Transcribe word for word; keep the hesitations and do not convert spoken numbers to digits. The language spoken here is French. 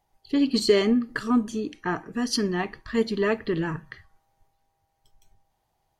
Felixen grandit à Wassenach près du lac de Laak.